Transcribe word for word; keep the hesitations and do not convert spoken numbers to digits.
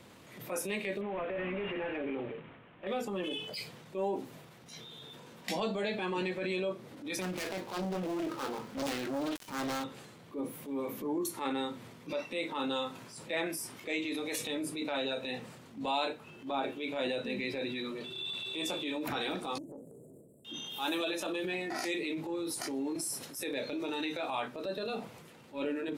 फसलें खेतों में उगाते रहेंगे बिना जंगलों के, है बात समझ में। तो बहुत बड़े पैमाने पर ये लोग, जैसे हम कहते हैं कंदमूल खाना, मूल खाना, फ्रूट्स खाना, पत्ते खाना, स्टेम्स, कई चीज़ों के स्टेम्स भी खाए जाते हैं, बार्क बार्क भी खाए जाते हैं कई सारी चीज़ों के, इन सब चीज़ों को खाने का काम। आने वाले समय में फिर इनको स्टोन्स से वेपन बनाने का आर्ट पता चला और इन्होंने